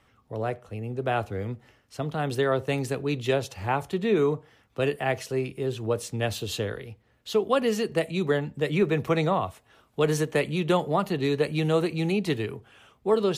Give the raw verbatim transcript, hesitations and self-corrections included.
Or like cleaning the bathroom, sometimes there are things that we just have to do, but it actually is what's necessary. So what is it that, you been, that you've been putting off? What is it that you don't want to do that you know that you need to do? What are those